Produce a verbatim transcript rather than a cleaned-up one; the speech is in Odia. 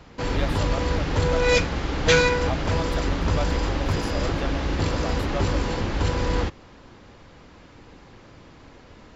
यासह ଆପଣ ଚାହୁଁଥିବା ଯେକୌଣସି ସରଞ୍ଜାମ ଗୁଡ଼ିକ ବାଛିବା ପରେ